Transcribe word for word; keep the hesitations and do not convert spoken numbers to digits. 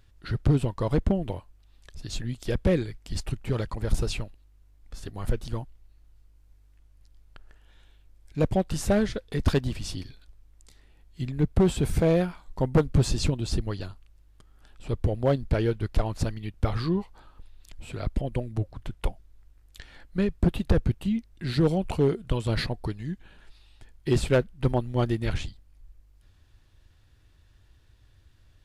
Je peux encore répondre. C'est celui qui appelle qui structure la conversation. C'est moins fatigant. L'apprentissage est très difficile. Il ne peut se faire qu'en bonne possession de ses moyens, soit pour moi une période de quarante-cinq minutes par jour. Cela prend donc beaucoup de temps. Mais petit à petit, je rentre dans un champ connu et cela demande moins d'énergie.